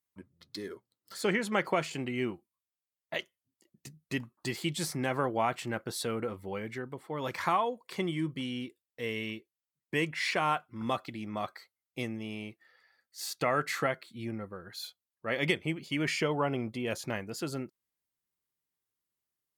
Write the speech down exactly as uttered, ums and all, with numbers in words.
to do. So here's my question to you. I, did did he just never watch an episode of Voyager before? Like, how can you be a big shot muckety muck in the Star Trek universe, right? Again, he he was show running D S nine. This isn't